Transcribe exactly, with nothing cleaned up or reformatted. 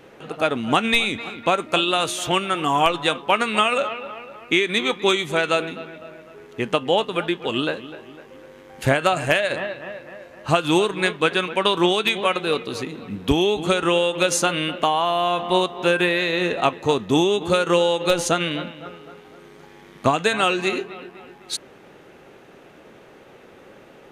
कर मनी पर कला सुनन नाल जां पढ़न नाल ये नहीं भी कोई फायदा नहीं। ये तो बहुत वड्डी भुल है। फायदा है। हजूर ने बचन पढ़ो, रोज ही पढ़ दो तुसी। दुख रोग संताप उतरे, आखो दुख रोग सन कादे नाल जी?